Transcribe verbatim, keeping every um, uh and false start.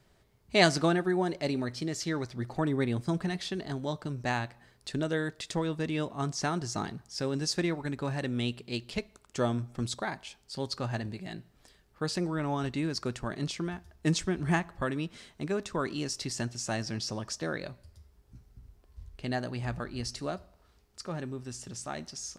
Hey, how's it going everyone? Eddie Martinez here with Recording Radio and Film Connection, and welcome back to another tutorial video on sound design. So in this video, we're going to go ahead and make a kick drum from scratch. So let's go ahead and begin. First thing we're going to want to do is go to our instrument, instrument rack, pardon me, and go to our E S two synthesizer and select stereo. Okay, now that we have our E S two up, let's go ahead and move this to the side just